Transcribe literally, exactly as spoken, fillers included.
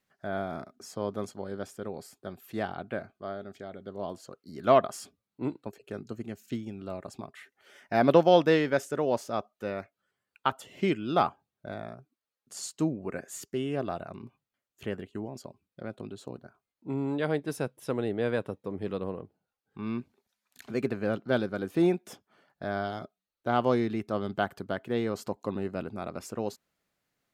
Eh, så den som var i Västerås, den fjärde, vad är den fjärde? Det var alltså i lördags. Mm. De, fick en, de fick en fin lördagsmatch. Eh, men då valde ju Västerås att, eh, att hylla eh, storspelaren Fredrik Johansson. Jag vet inte om du såg det. Mm, jag har inte sett ceremoni, men jag vet att de hyllade honom. Mm. Vilket är väldigt, väldigt fint. Eh, det här var ju lite av en back-to-back-grej och Stockholm är ju väldigt nära Västerås.